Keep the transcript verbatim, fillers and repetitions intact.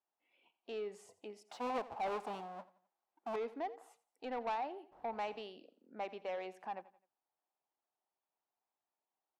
is is two opposing movements in a way, or maybe maybe there is kind of